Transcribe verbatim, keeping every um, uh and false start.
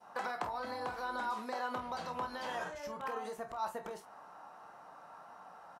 call नहीं लगाना, अब मेरा नंबर तो वन है, शूट करूँ जैसे पास से पे